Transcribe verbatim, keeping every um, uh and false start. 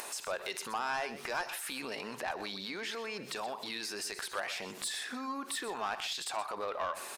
but it's my gut feeling that we usually don't use this expression too, too much to talk about our